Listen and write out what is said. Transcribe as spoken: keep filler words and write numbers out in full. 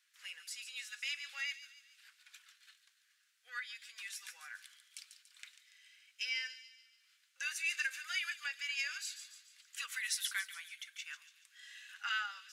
clean them. So you can use the baby wipe, or you can use the water. And those of you that are familiar with my videos, feel free to subscribe to my YouTube channel. Um,